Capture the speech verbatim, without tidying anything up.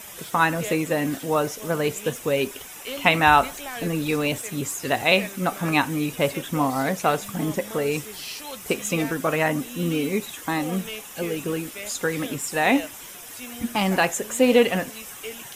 the final season was released this week. Came out in the U S yesterday, not coming out in the U K till tomorrow, so I was frantically texting everybody I knew to try and illegally stream it yesterday, and I succeeded, and it's